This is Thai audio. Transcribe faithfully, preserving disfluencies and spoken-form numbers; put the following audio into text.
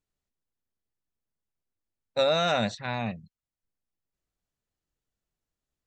เออใช่